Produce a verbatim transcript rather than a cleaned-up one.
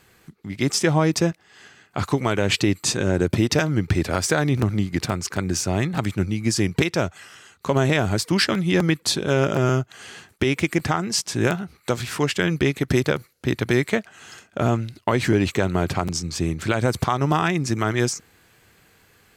wie geht's dir heute? Ach, guck mal, da steht äh, der Peter. Mit dem Peter hast du eigentlich noch nie getanzt, kann das sein? Habe ich noch nie gesehen. Peter, komm mal her. Hast du schon hier mit äh, Beke getanzt? Ja, darf ich vorstellen? Beke, Peter, Peter Beke. Ähm, euch würde ich gern mal tanzen sehen. Vielleicht als Paar Nummer eins in meinem ersten